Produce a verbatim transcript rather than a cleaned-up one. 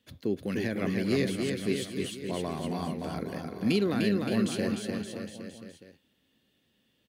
kun Herramme Jeesus Kristus palaa maan päälle. Millainen on se